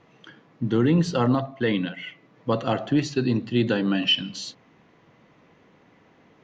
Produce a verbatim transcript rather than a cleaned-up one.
The rings are not planar, but are twisted in three dimensions.